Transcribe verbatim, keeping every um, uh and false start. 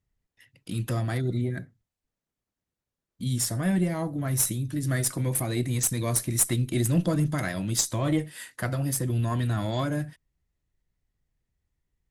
Então a maioria. Isso, a maioria é algo mais simples, mas como eu falei, tem esse negócio que eles têm, eles não podem parar. É uma história, cada um recebe um nome na hora.